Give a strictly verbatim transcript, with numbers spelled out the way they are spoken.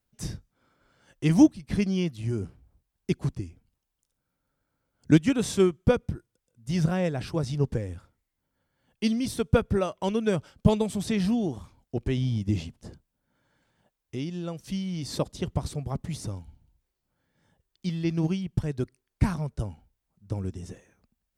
Et vous qui craignez Dieu, écoutez. Le Dieu de ce peuple d'Israël a choisi nos pères. Il mit ce peuple en honneur pendant son séjour au pays d'Égypte. Et il l'en fit sortir par son bras puissant. Il les nourrit près de quarante ans dans le désert.